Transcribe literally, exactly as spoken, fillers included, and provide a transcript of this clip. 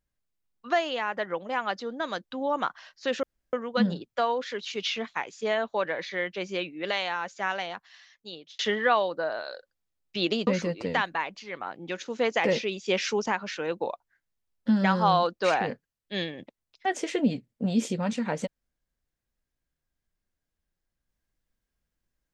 胃啊的容量啊就那么多嘛，所以说如果你都是去吃海鲜或者是这些鱼类啊虾类啊，你吃肉的比例都属于蛋白质嘛，对对对，你就除非再吃一些蔬菜和水果。然后对，嗯，那其实你你喜欢吃海鲜